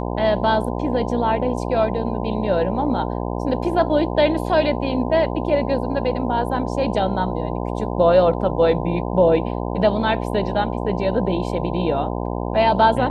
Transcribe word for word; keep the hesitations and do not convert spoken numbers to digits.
Ee, bazı pizzacılarda hiç gördüğün mü bilmiyorum ama şimdi pizza boyutlarını söylediğinde bir kere gözümde benim bazen bir şey canlanmıyor. Hani küçük boy, orta boy, büyük boy. Bir de bunlar pizzacıdan pizzacıya da değişebiliyor. Veya bazen